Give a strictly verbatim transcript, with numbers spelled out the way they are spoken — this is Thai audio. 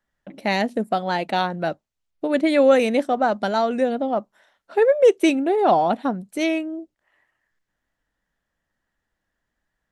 พอดแคสต์หรือฟังรายการแบบพวกวิทยุอะไรอย่างเงี้ยนี่เขาแบบมาเล่าเรื่องก็ต้องแบบเฮ้ยไม่มีจริงด้วยเหรอถามจริง